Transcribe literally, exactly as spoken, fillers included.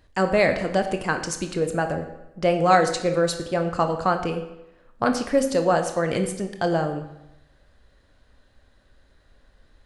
Albert had left the Count to speak to his mother, Danglars to converse with young Cavalcanti. Monte Cristo was for an instant alone.